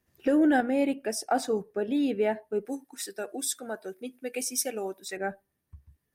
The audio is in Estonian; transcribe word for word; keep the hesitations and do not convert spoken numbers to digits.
Lõuna-Ameerikas asuv Boliivia võib uhkustada uskumatult mitmekesise loodusega.